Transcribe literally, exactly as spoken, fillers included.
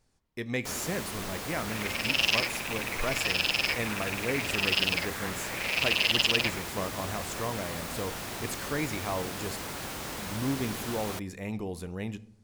it makes sense when, like, yeah, I'm in this deep front split pressing, and my legs are making the difference, like which leg is in front on how strong I am. So it's crazy how just moving through all of these angles and range